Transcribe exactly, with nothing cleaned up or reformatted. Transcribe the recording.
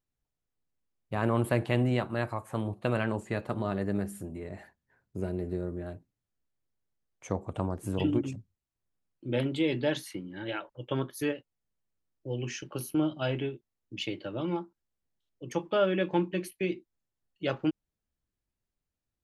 Yani onu sen kendin yapmaya kalksan muhtemelen o fiyata mal edemezsin diye zannediyorum yani. Çok otomatize olduğu için. Bence edersin ya. Ya otomatize oluşu kısmı ayrı bir şey tabii ama o çok daha öyle kompleks bir yapım.